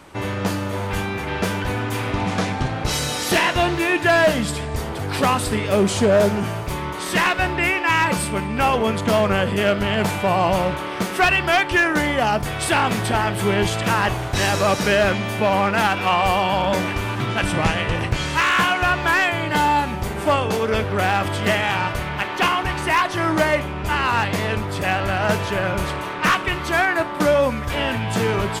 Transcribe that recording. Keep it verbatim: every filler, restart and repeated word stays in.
Seventy days to cross the ocean, seventy nights when no one's gonna hear me fall. Freddie Mercury, I've sometimes wished I'd never been born at all. That's right, I remain unphotographed, yeah. I don't exaggerate my intelligence. I can turn a broom into a